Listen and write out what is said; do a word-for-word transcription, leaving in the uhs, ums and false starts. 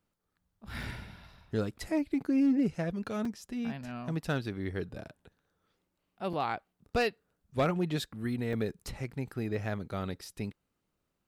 You're like, technically, they haven't gone extinct. I know. How many times have you heard that? A lot. But why don't we just rename it, technically, they haven't gone extinct?